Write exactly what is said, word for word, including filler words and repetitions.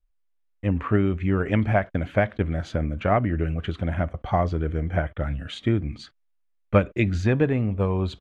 improve your impact and effectiveness and the job you're doing, which is going to have a positive impact on your students. But exhibiting those